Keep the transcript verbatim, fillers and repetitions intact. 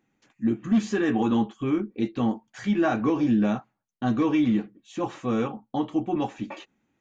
Le plus célèbre d'entre eux étant Trilla Gorilla, un gorille surfeur anthropomorphique.